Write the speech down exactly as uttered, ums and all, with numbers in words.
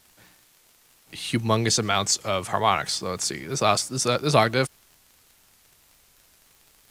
humongous amounts of harmonics. So let's see this last this uh, this octave.